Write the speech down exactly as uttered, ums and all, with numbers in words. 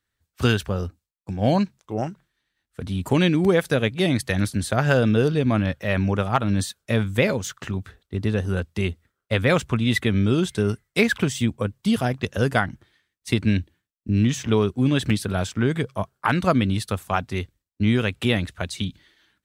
Frihedsbrevet. Godmorgen. Godmorgen. Fordi kun en uge efter regeringsdannelsen, så havde medlemmerne af Moderaternes erhvervsklub, det er det, der hedder det erhvervspolitiske mødested, eksklusiv og direkte adgang til den nyslåede udenrigsminister Lars Løkke og andre ministre fra det nye regeringsparti.